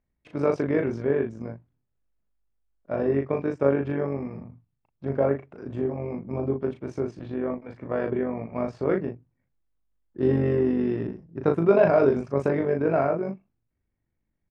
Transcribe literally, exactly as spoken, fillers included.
tipo os açougueiros verdes, né? Aí conta a história de um, de um cara, que, tá- de um- uma dupla de pessoas, de homens que vai abrir um, um açougue e, e tá tudo dando errado, eles não conseguem vender nada.